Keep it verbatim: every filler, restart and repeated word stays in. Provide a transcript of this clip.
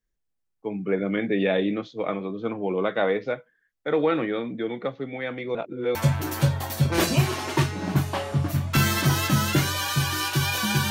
completamente, y ahí nos, a nosotros se nos voló la cabeza. Pero bueno, yo, yo nunca fui muy amigo de...